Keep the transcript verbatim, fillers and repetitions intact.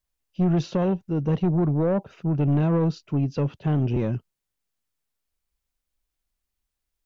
He resolved that he would walk through the narrow streets of Tangier.